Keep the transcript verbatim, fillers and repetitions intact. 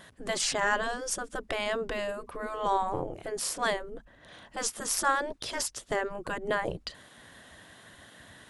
The shadows of the bamboo grew long and slim as the sun kissed them good night.